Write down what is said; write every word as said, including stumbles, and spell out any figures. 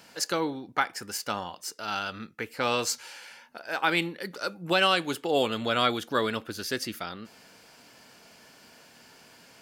Let's go back to the start, um, because, uh, I mean, when I was born and when I was growing up as a City fan,